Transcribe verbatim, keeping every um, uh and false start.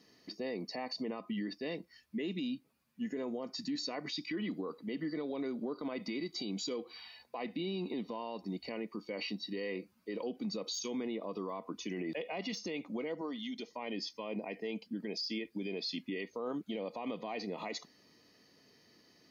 thing. Tax may not be your thing. Maybe you're going to want to do cybersecurity work. Maybe you're going to want to work on my data team. So by being involved in the accounting profession today, it opens up so many other opportunities. I, I just think whatever you define as fun, I think you're going to see it within a C P A firm. You know, if I'm advising a high school